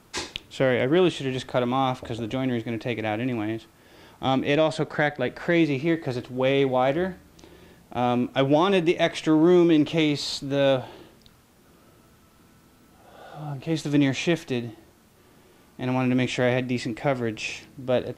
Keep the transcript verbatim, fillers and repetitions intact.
Sorry, I really should have just cut them off because the joinery is going to take it out anyways. Um, it also cracked like crazy here because it's way wider. Um, I wanted the extra room in case the in case the veneer shifted, and I wanted to make sure I had decent coverage. But at